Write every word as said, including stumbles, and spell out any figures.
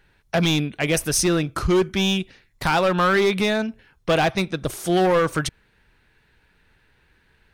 I mean, I guess the ceiling could be Kyler Murray again, but I think that the floor for